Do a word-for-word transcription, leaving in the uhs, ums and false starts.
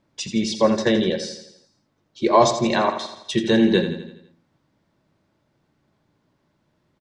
to be spontaneous. He asked me out to din din.